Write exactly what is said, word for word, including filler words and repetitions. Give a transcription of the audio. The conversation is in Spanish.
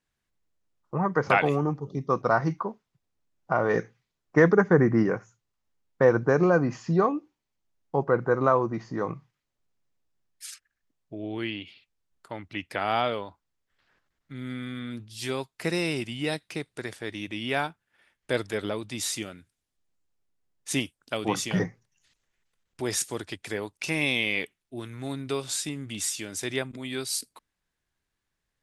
Vamos a empezar con Dale. uno un poquito trágico. A ver, ¿qué preferirías? ¿Perder la visión o perder la audición? Uy, complicado. Mm, yo creería que preferiría perder la audición. Sí, la ¿Por audición. qué? Pues porque creo que un mundo sin visión sería muy oscuro